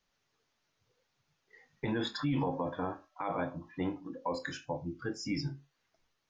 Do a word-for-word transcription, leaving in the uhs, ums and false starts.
Industrieroboter arbeiten flink und ausgesprochen präzise.